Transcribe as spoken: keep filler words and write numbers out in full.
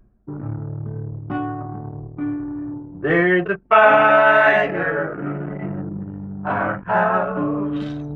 There's a fire in our house.